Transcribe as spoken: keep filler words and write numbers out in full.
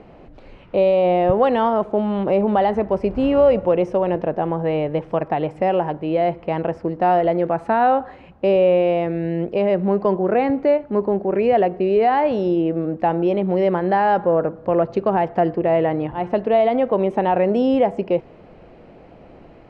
Eh, bueno, fue un, es un balance positivo y por eso bueno, tratamos de, de fortalecer las actividades que han resultado el año pasado. Eh, es muy concurrente, muy concurrida la actividad y también es muy demandada por, por los chicos a esta altura del año. A esta altura del año comienzan a rendir, así que